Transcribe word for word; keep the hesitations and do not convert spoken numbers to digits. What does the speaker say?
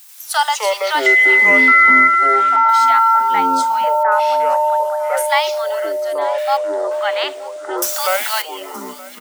चलचित्र समस्याहरूलाई छोएता यसलाई मनोरञ्जनात्मक ढङ्गले प्रस्तुत गरिएको